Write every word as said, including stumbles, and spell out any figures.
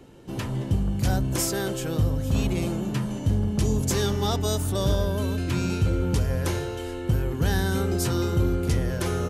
Cut the central heating, moved him up a floor. Beware the rental care.